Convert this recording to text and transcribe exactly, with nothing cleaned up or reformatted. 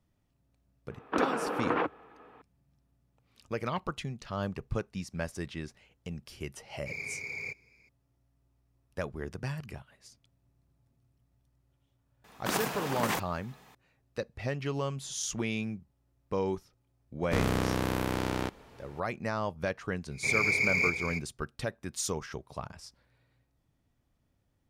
But it does feel like an opportune time to put these messages in kids' heads that we're the bad guys. I've said for a long time that pendulums swing both ways. That right now, veterans and service members are in this protected social class.